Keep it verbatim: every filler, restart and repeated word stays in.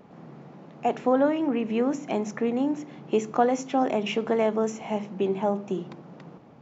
At following reviews and screenings his cholesterol and sugar levels have been healthy